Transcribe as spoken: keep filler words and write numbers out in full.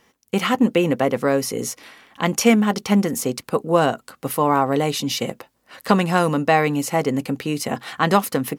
It hadn't been a bed of roses, and Tim had a tendency to put work before our relationship, coming home and burying his head in the computer and often forgetting